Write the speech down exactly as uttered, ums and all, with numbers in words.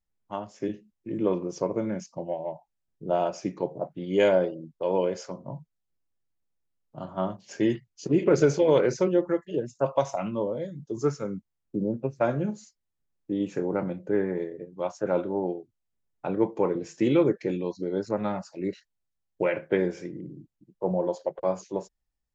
Ah, sí. Y los desórdenes como la psicopatía y todo eso, ¿no? Ajá, sí. Sí, pues eso, eso yo creo que ya está pasando, ¿eh? Entonces, en quinientos años, sí, seguramente va a ser algo, algo por el estilo de que los bebés van a salir fuertes y como los papás los